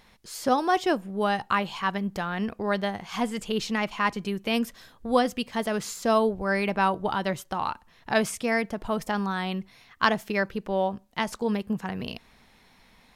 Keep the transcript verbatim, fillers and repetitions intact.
So much of what I haven't done or the hesitation I've had to do things was because I was so worried about what others thought. I was scared to post online out of fear of people at school making fun of me.